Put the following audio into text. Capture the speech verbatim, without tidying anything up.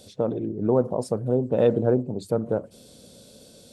اللي هو انت اصلا، هل انت قابل، هل انت مستمتع؟